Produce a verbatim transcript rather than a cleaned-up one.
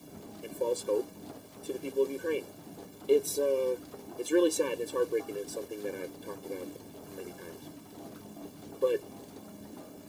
and false hope to the people of Ukraine. It's uh, it's really sad and it's heartbreaking. It's something that I've talked about many times. But